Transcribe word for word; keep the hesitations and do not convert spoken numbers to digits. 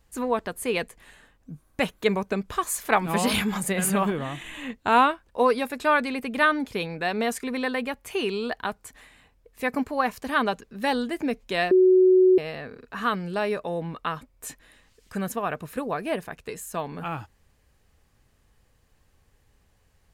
svårt att se ett bäckenbottenpass framför ja, sig om man säger så. Hur, ja, och jag förklarade ju lite grann kring det, men jag skulle vilja lägga till att, för jag kom på efterhand att väldigt mycket eh, handlar ju om att kunna svara på frågor faktiskt som... Ah.